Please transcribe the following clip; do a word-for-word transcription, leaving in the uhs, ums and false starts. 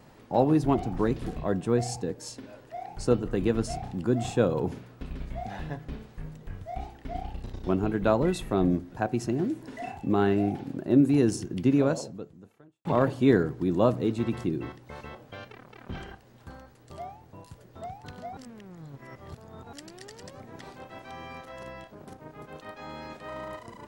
always want to break our joysticks so that they give us good show. one hundred dollars from Pappy Sam. My M V is D D O S, but the French are here. We love A G D Q.